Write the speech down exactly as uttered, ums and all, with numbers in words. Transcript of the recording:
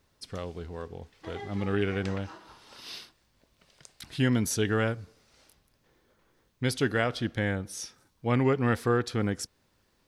It's probably horrible, but I'm going to read it anyway. Human cigarette. Mister Grouchy Pants. One wouldn't refer to an ex-